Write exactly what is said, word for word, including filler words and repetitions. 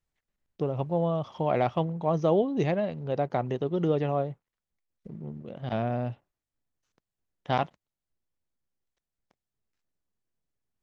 Tôi là không có, không gọi là không có giấu gì hết đấy, người ta cần thì tôi cứ đưa cho thôi. À, thật.